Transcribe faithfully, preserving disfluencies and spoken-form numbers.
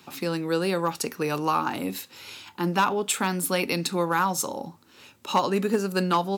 feeling really erotically alive, and that will translate into arousal, partly because of the novel